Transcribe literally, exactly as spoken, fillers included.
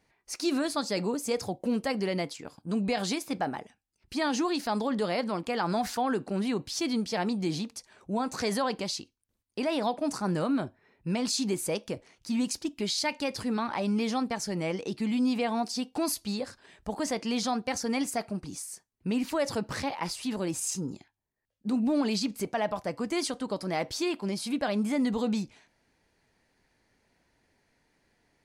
Ce qu'il veut, Santiago, c'est être au contact de la nature. Donc berger, c'est pas mal. Puis un jour, il fait un drôle de rêve dans lequel un enfant le conduit au pied d'une pyramide d'Égypte où un trésor est caché. Et là, il rencontre un homme, Melchidesek, qui lui explique que chaque être humain a une légende personnelle et que l'univers entier conspire pour que cette légende personnelle s'accomplisse. Mais il faut être prêt à suivre les signes. Donc bon, l'Égypte, c'est pas la porte à côté, surtout quand on est à pied et qu'on est suivi par une dizaine de brebis.